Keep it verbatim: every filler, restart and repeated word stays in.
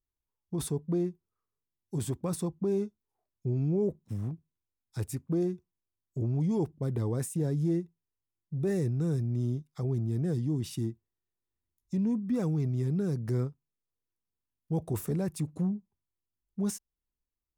Ó sọ pé Òṣùpá sọ pé òun ò kú àti pé òun yóò padà wá sí ayé, bẹ́ẹ̀ náà ni àwọn ènìyàn náà yóò ṣe. Inú bí àwọn ènìyàn náà gan, wọn kò fẹ́ láti kú, wọ́n sì